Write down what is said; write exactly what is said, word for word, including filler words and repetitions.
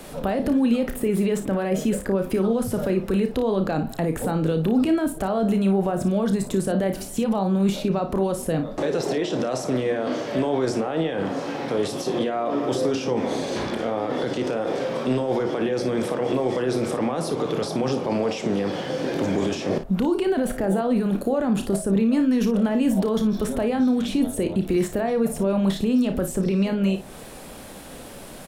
Поэтому лекция известного российского философа и политолога Александра Дугина стала для него возможностью задать все волнующие вопросы. Эта встреча даст мне новые знания, то есть я услышу э, какие-то новые полезную, информ... новую полезную информацию, которая сможет помочь мне в будущем. Дугин рассказал юнкорам, что современный журналист должен постоянно учиться и перестраивать свое мышление под современные